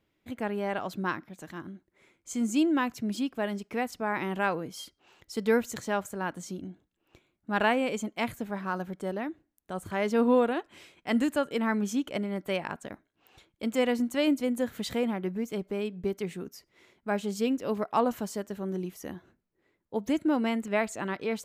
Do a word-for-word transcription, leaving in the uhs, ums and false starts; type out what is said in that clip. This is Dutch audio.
carrière als maker te gaan. Sindsdien maakt ze muziek waarin ze kwetsbaar en rauw is. Ze durft zichzelf te laten zien. Marije is een echte verhalenverteller, dat ga je zo horen, en doet dat in haar muziek en in het theater. In tweeduizend tweeëntwintig verscheen haar debuut-E P Bitterzoet, waar ze zingt over alle facetten van de liefde. Op dit moment werkt ze aan haar eerste